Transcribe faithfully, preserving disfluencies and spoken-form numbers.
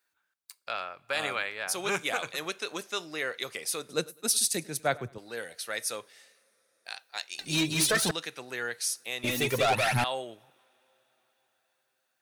Uh, but anyway, um, yeah. So with, yeah, and with the with the lyric, okay. So let's let's just take this back with the lyrics, right? So uh, you, you start to look at the lyrics and you, and think, you think about, about how